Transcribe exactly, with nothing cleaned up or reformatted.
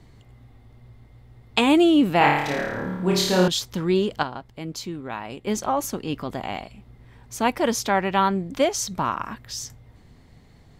Any vector which goes three up and two right is also equal to A. So I could have started on this box